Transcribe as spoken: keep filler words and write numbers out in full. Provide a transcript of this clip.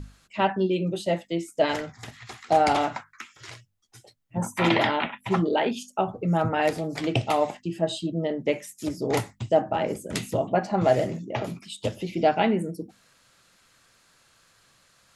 Kartenlegen beschäftigst, dann äh, hast du ja vielleicht auch immer mal so einen Blick auf die verschiedenen Decks, die so dabei sind. So, was haben wir denn hier? Die stöpfe ich wieder rein, die sind so